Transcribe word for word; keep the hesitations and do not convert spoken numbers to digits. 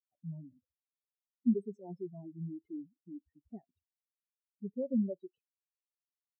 moment. And this is also why you need to be prepared. Before the magic